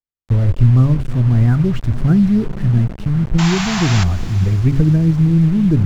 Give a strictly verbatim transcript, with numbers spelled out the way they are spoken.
So I came out from my ambush to find you, and I came upon your bodyguard, and they recognized me and wounded